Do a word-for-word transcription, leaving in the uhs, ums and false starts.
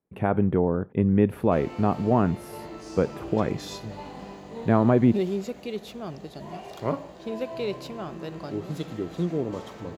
cabin door in mid-flight, not once, but twice. Now it might be. 근데 흰색끼리 치면 안 되지 않냐? 어? 흰색끼리 치면 안 되는 거 아니야? 흰색끼리 흰공으로 맞췄구만.